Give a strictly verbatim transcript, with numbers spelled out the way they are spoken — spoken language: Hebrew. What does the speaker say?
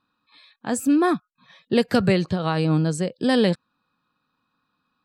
אז מה? לקבל את הרעיון הזה, ללכת.